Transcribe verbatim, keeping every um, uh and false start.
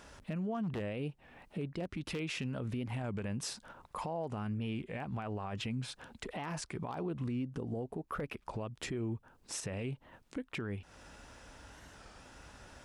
And one day, a deputation of the inhabitants called on me at my lodgings to ask if I would lead the local cricket club to, say, victory.